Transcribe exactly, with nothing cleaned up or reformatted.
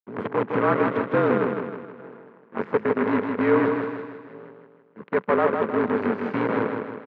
continuar meditando na sabedoria de Deus, porque a palavra de Deus nos ensina